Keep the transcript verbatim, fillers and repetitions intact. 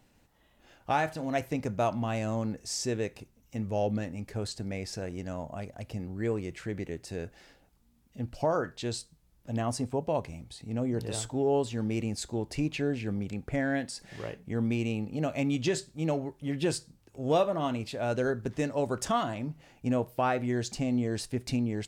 I have to, when I think about my own civic involvement in Costa Mesa, you know, I, I can really attribute it to, in part, just announcing football games. You know, you're at yeah. the schools, you're meeting school teachers, you're meeting parents, right. you're meeting, you know, and you just, you know, you're just loving on each other. But then over time, you know, five years, ten years, fifteen years,